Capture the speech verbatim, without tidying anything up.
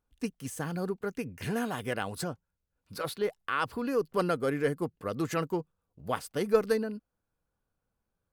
ती किसानहरूप्रति घृणा लागेर आउँछ जसले आफूले उत्पन्न गरिरहेको प्रदूषणको वास्तै गर्दैनन्।